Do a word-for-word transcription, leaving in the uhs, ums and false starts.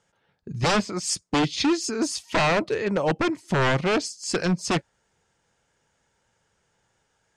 This species is found in open forests and secluded